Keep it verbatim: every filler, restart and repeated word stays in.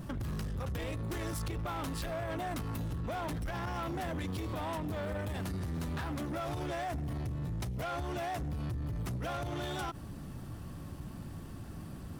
A big wheels keep on turning, well, Proud Mary keep on burning, and we're rolling, rolling, rolling on.